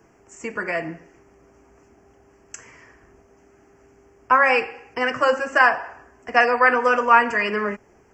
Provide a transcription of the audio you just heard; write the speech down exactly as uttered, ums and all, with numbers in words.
Super good. All right, I'm gonna close this up. I gotta go run a load of laundry and then we're